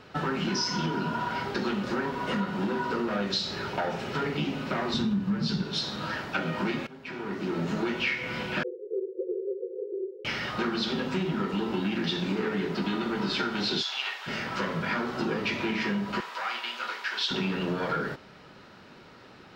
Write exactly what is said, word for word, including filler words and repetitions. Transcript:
For his healing that could bring and uplift the lives of thirty thousand residents, a great majority of which have. There has been a failure of local leaders in the area to deliver the services from health to education, providing electricity and water.